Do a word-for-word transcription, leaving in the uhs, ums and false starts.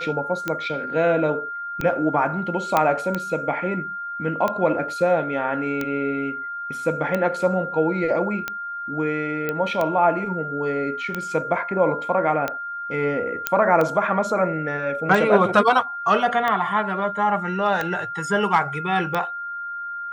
ومفاصلك شغاله و... لا، وبعدين تبص على اجسام السباحين من اقوى الاجسام يعني. السباحين اجسامهم قويه قوي وما شاء الله عليهم. وتشوف السباح كده ولا تتفرج على اه، اتفرج على سباحه مثلا اه، في مسابقات ايوه، طب وكده. انا اقول لك انا على حاجه بقى، تعرف اللي هو لا، التزلج على الجبال بقى.